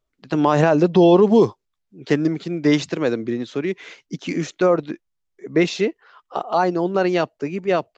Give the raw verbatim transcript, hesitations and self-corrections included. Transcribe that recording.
Dedim herhalde doğru bu. Kendiminkini değiştirmedim birinci soruyu. iki, üç, dört, beşi aynı onların yaptığı gibi yaptım.